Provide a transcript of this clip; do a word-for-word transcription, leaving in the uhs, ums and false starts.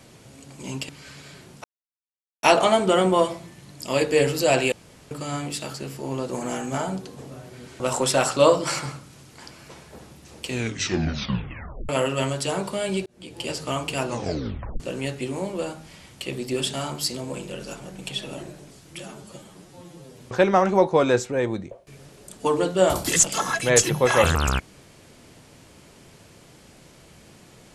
اینکه الانم دارم با آقای بهروز علی میکنم، یه شخص فوق‌العاده هنرمند و خوش اخلاق که قرار برام جمع کنن. یکی از کارام که الان داره میاد بیرون و که ویدیوش هم سینما این داره زحمت میکشه برام جمع کنم. خیلی ممنون که با کل اسپری بودی. قربونت برم. مرسی، خوشحال شدم.